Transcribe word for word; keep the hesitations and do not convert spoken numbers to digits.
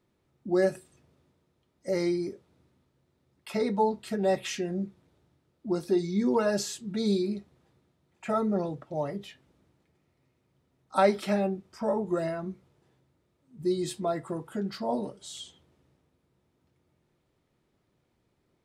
with a cable connection with a U S B terminal point, I can program these microcontrollers.